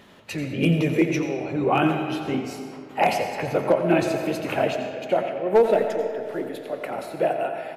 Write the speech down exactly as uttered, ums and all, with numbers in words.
to the individual who owns these assets, because they've got no sophistication of the structure. We've also talked in previous podcasts about the,